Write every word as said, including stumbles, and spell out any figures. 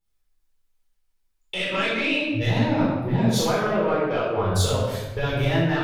It might be. Yeah, so I really like that one. So again, that